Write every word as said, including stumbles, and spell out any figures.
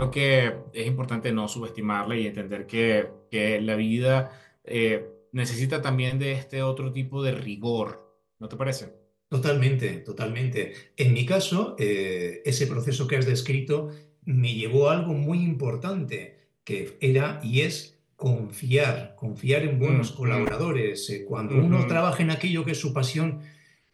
Creo que es importante no subestimarla y entender que, que la vida eh, necesita también de este otro tipo de rigor, ¿no te parece? Totalmente, totalmente. En mi caso, eh, ese proceso que has descrito me llevó a algo muy importante, que era y es confiar, confiar en buenos Mm, mm, colaboradores. Eh, cuando uno ujú. trabaja en aquello que es su pasión,